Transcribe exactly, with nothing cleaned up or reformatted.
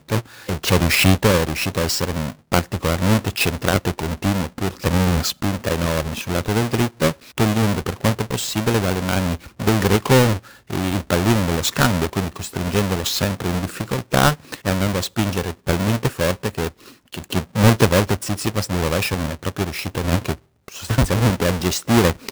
ci è riuscito, è riuscito a essere particolarmente centrato e continuo, pur tenendo una spinta enorme sul lato del dritto, togliendo per quanto possibile dalle mani del greco il pallino dello scambio, quindi costringendolo sempre in difficoltà e andando a spingere talmente forte che, che, che molte volte Tsitsipas di rovescio non è proprio riuscito neanche sostanzialmente a gestire